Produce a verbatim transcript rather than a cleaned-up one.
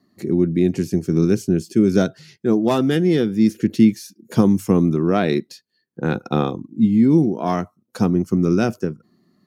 it would be interesting for the listeners too, is that, you know, while many of these critiques come from the right, uh, um, you are coming from the left.